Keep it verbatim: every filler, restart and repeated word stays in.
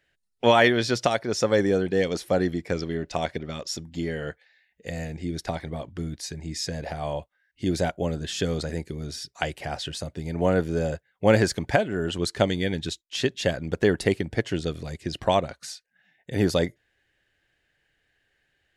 Well, I was just talking to somebody the other day. It was funny because we were talking about some gear and he was talking about boots, and he said how he was at one of the shows. I think it was I CAST or something. And one of the, one of his competitors was coming in and just chit chatting, but they were taking pictures of like his products. And he was like,